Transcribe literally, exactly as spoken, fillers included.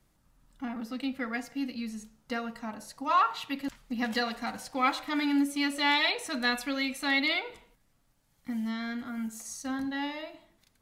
I was looking for a recipe that uses delicata squash because we have delicata squash coming in the C S A, so that's really exciting. And then on Sunday,